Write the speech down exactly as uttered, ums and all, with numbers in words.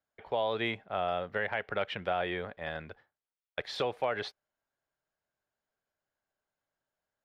quality, uh, very high production value, and like so far just